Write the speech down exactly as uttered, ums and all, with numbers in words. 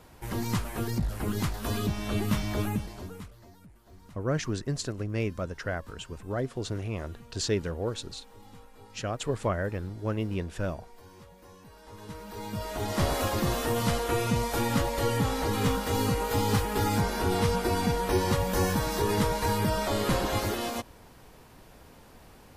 A rush was instantly made by the trappers with rifles in hand to save their horses. Shots were fired and one Indian fell.